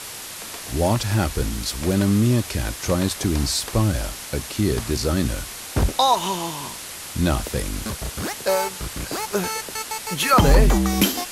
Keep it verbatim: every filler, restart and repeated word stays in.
What happens when a meerkat tries to inspire a Kia designer? Oh. Nothing. Uh, uh, Johnny?